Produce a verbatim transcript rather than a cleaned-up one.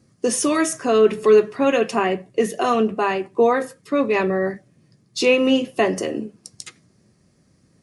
The source code for the prototype is owned by Gorf programmer Jamie Fenton.